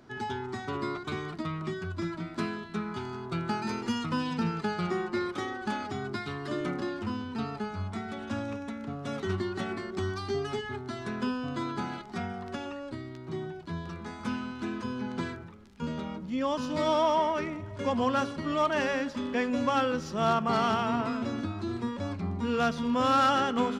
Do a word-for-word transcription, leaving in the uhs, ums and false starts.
Yo soy como las flores que embalsaman las manos